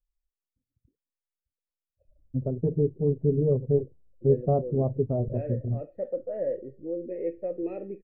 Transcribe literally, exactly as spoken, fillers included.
निकलते थे स्कूल के लिए और फिर एक साथ वापस आया करते थे। अच्छा, पता है स्कूल में एक साथ मार भी